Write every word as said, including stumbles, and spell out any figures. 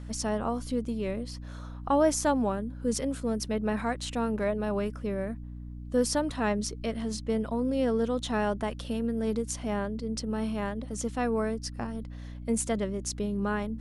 I sighed all through the years, always someone whose influence made my heart stronger and my way clearer, though sometimes it has been only a little child that came and laid its hand into my hand as if I were its guide, instead of its being mine.